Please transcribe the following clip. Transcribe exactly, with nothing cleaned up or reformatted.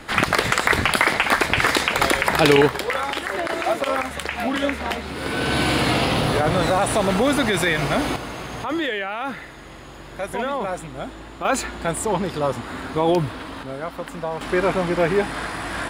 Hallo. Ja, du hast doch eine Mose gesehen, ne? Haben wir, ja. Kannst du genau. auch nicht lassen, ne? Was? Kannst du auch nicht lassen. Warum? Naja, vierzehn Tage später schon wieder hier.